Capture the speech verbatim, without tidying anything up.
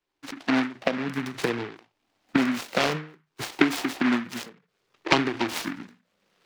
creando paludi di pianura, negli stagni e spesso sulle isole, quando possibile.